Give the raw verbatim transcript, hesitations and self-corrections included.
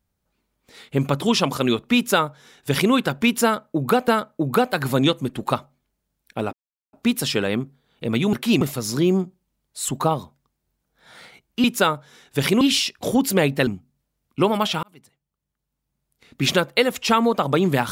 הם פתחו שם חנויות פיצה, וכינו את הפיצה עוגתה עוגת עגבניות מתוקה. על הפיצה שלהם הם היו מקים מפזרים סוכר. פיצה וכינו איש חוץ מהאיטלקים. לא ממש אהב את זה. בשנת אלף תשע מאות ארבעים ואחת